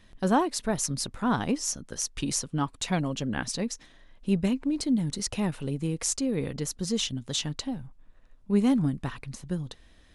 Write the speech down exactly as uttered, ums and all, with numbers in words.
As I expressed some surprise at this piece of nocturnal gymnastics, he begged me to notice carefully the exterior disposition of the chateau. We then went back into the building.